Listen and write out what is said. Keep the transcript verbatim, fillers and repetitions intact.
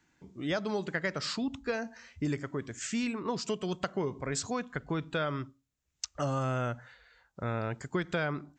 Я думал, это какая-то шутка или какой-то фильм. Ну, что-то вот такое происходит, какой-то... Э, э, какой-то